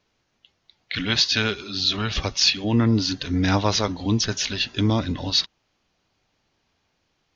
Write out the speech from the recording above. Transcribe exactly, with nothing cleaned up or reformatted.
Gelöste Sulfationen sind im Meerwasser grundsätzlich immer in Ausreichend